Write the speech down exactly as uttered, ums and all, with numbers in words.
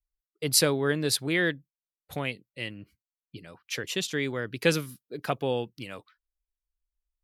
and so we're in this weird point in, you know, church history where because of a couple, you know,